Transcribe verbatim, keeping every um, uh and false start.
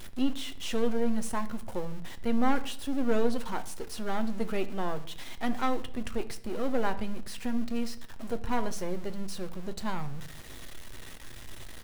Each shouldering a sack of corn, they marched through the rows of huts that surrounded the great lodge, and out betwixt the overlapping extremities of the palisade that encircled the town.